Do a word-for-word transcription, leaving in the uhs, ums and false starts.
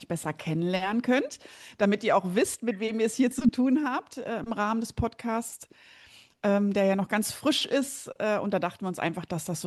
besser kennenlernen könnt, damit ihr auch wisst, mit wem ihr es hier zu tun habt äh, im Rahmen des Podcasts, ähm, der ja noch ganz frisch ist. Äh, und da dachten wir uns einfach, dass das so